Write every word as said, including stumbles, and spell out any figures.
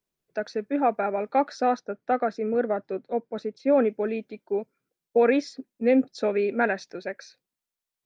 pühapäeval kaks aastat tagasi mõrvatud opositsioonipoliitiku Boriss Nemtsovi mälestuseks.